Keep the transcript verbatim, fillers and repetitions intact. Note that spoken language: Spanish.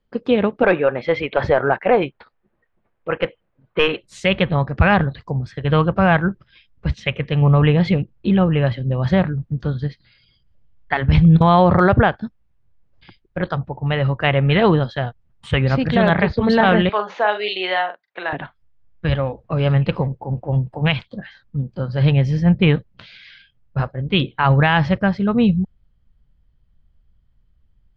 que quiero, pero yo necesito hacerlo a crédito, porque te, sé que tengo que pagarlo. Entonces, como sé que tengo que pagarlo, pues sé que tengo una obligación y la obligación debo hacerlo. Entonces, tal vez no ahorro la plata, pero tampoco me dejo caer en mi deuda. O sea, soy una Sí, persona claro, tú asumes la responsable, responsabilidad, claro. pero obviamente con, con, con, con extras. Entonces, en ese sentido, pues aprendí. Ahora hace casi lo mismo